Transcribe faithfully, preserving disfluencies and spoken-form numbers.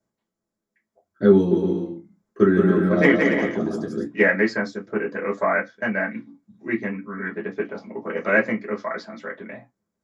I will put it in O five. Yeah, it makes sense to put it to O five, and then we can remove it if it doesn't look like it. But I think O five sounds right to me.